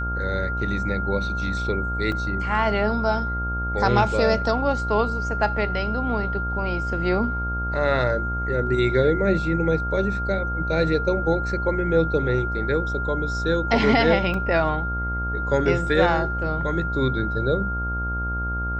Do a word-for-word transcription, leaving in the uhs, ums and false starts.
é, aqueles negócios de sorvete, Caramba, Camafeu é bomba. tão gostoso, você tá perdendo muito com isso, viu? Ah, minha amiga, eu imagino, mas pode ficar à vontade. É tão bom que você come o meu também, entendeu? Você come o seu, come o meu, É, então, e come o seu, exato. come tudo, entendeu?